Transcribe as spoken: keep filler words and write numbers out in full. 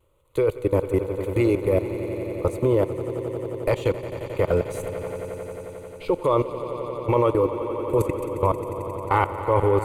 történetének vége az milyen eseményekkel lesz. Sokan ma nagyon pozitívan állnak ahhoz,